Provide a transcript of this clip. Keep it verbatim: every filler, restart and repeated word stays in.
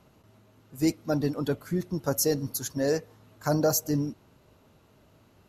Bewegt man den unterkühlten Patienten zu schnell, kann das den